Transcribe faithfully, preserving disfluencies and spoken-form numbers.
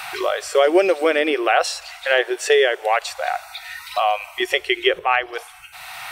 realized. So I wouldn't have went any less, and I would say I'd watch that. Um, you think you can get by with